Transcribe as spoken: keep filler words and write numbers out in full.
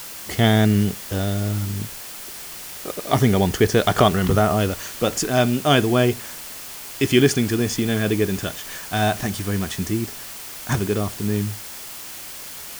can... Um, I think I'm on Twitter. I can't remember that either. But um, either way, if you're listening to this, you know how to get in touch. Uh, thank you very much indeed. Have a good afternoon.